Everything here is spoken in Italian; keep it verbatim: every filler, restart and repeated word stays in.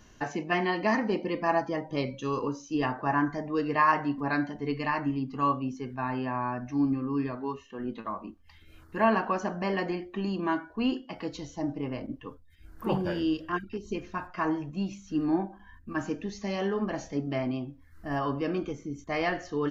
Se vai in Algarve preparati al peggio, ossia quarantadue gradi, quarantatré gradi li trovi se vai a giugno, luglio, agosto li trovi. Però la cosa bella del clima qui è che c'è sempre vento, Ok. quindi anche se fa caldissimo, ma se tu stai all'ombra stai bene. Eh, ovviamente se stai al sole